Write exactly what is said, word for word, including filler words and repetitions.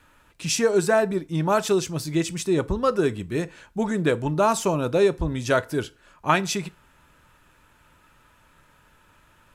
Kişiye özel bir imar çalışması geçmişte yapılmadığı gibi bugün de bundan sonra da yapılmayacaktır. Aynı şekilde